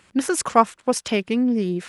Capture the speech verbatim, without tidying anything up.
Missus Croft was taking leave.